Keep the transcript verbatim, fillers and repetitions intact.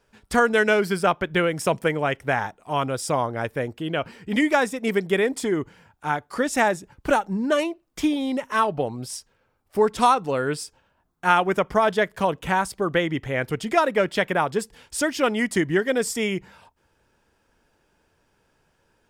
turn their noses up at doing something like that on a song, I think. You know, you guys didn't even get into, uh, Chris has put out nineteen albums for toddlers uh, with a project called Casper Baby Pants, which you got to go check it out. Just search it on YouTube. You're going to see